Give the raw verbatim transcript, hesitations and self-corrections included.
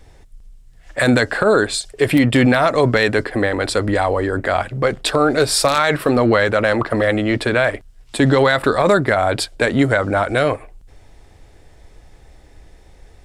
And the curse, if you do not obey the commandments of Yahweh your God, but turn aside from the way that I am commanding you today, to go after other gods that you have not known.